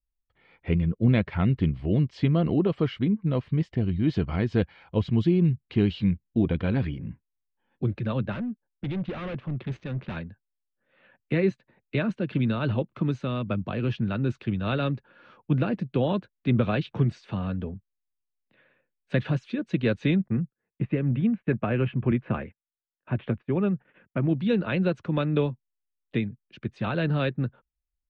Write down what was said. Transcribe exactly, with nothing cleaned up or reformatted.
hängen unerkannt in Wohnzimmern oder verschwinden auf mysteriöse Weise aus Museen, Kirchen oder Galerien. Und genau dann beginnt die Arbeit von Christian Klein. Er ist erster Kriminalhauptkommissar beim Bayerischen Landeskriminalamt und leitet dort den Bereich Kunstfahndung. Seit fast vierzig Jahrzehnten ist er im Dienst der bayerischen Polizei, hat Stationen beim mobilen Einsatzkommando, den Spezialeinheiten